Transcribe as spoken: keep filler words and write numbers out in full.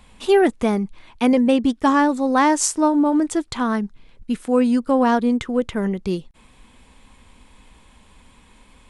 Hear it then, and it may beguile the last slow moments of time before you go out into eternity.